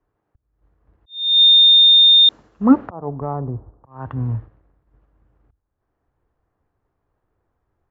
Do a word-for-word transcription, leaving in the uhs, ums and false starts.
Мы поругались с парнем.